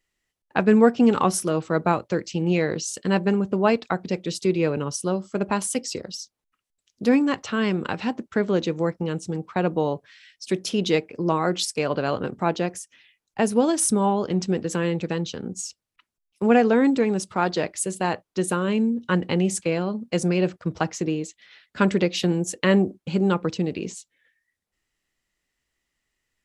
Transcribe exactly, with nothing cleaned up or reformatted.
I've been working in Oslo for about thirteen years, and I've been with the White Architecture Studio in Oslo for the past six years. During that time, I've had the privilege of working on some incredible, strategic, large-scale development projects, as well as small, intimate design interventions. And what I learned during these projects is that design on any scale is made of complexities, contradictions, and hidden opportunities.